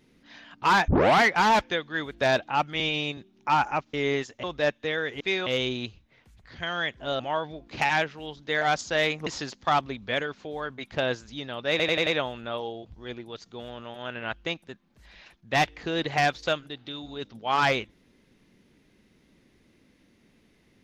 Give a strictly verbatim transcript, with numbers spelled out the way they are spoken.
I I have to agree with that. I mean, I, I is that there is a current uh, Marvel casuals, dare I say, this is probably better for it because you know they, they they don't know really what's going on, and I think that that could have something to do with why it